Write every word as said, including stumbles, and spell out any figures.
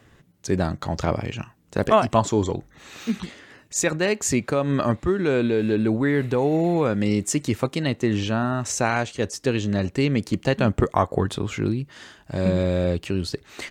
Tu sais, dans, quand on travaille, genre. Ouais. Il pense aux autres. Serdeg, c'est comme un peu le, le, le, le weirdo, mais tu sais, qui est fucking intelligent, sage, créativité, originalité, mais qui est peut-être un peu awkward socially. Euh, mm. Curiosité.